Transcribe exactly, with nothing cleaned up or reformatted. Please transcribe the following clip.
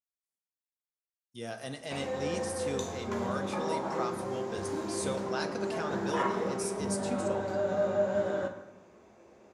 Yeah, and, and it leads to a marginally profitable business. So lack of accountability, it's it's twofold.